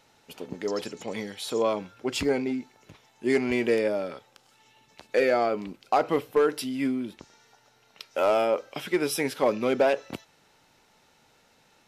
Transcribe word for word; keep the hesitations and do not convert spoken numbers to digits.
Just let me get right to the point here. So um, what you're gonna need, you're gonna need a uh, a um. I prefer to use uh, I forget this thing is called Noibat.